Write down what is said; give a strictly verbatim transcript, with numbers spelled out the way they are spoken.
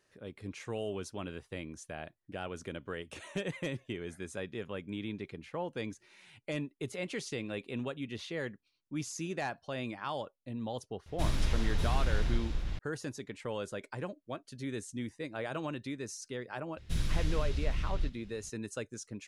Like control was one of the things that God was going to break. It was this idea of like needing to control things. And it's interesting, like in what you just shared, we see that playing out in multiple forms from your daughter, who her sense of control is like, I don't want to do this new thing. Like, I don't want to do this scary. I don't want, I have no idea how to do this. And it's like this control